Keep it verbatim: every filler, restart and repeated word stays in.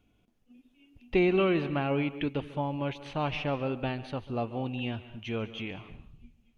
Taylor is married to the former Sasha Wilbanks of Lavonia, Georgia.